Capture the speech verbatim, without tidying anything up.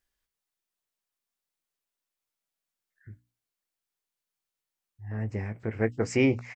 Ah, ya, perfecto, sí.